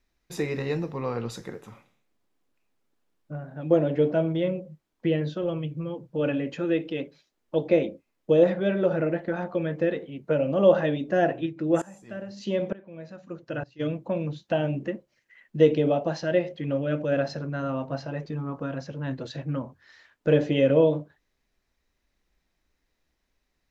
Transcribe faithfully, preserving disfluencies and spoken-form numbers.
Seguiré yendo por lo de los secretos. Ajá. Bueno, yo también pienso lo mismo por el hecho de que, ok, puedes ver los errores que vas a cometer, y, pero no lo vas a evitar y tú vas a Sí, estar siempre con esa frustración constante de que va a pasar esto y no voy a poder hacer nada, va a pasar esto y no voy a poder hacer nada. Entonces, no, prefiero